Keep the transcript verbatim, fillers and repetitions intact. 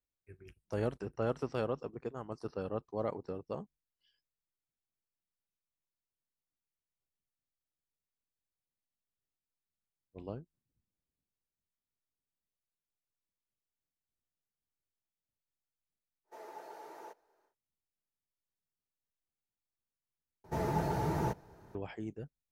جميل. طيرت طيرت طيارات قبل كده؟ عملت طيارات ورق وطيرتها؟ والله. الوحيدة.